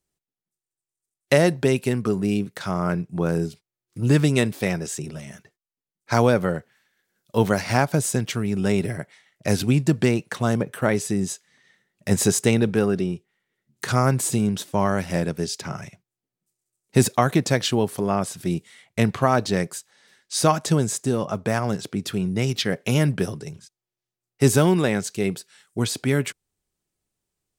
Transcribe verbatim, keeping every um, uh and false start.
Ed Bacon believed Khan was living in fantasy land. However, over half a century later, as we debate climate crises and sustainability, Khan seems far ahead of his time. His architectural philosophy and projects sought to instill a balance between nature and buildings. His own landscapes were spiritual.